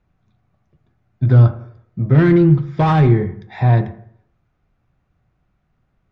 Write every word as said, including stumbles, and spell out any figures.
The burning fire had